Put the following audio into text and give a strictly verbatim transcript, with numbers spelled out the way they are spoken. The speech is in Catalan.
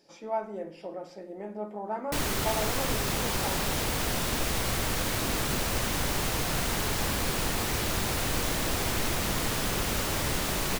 informació adient sobre el seguiment del programa en cada una de les seves fases.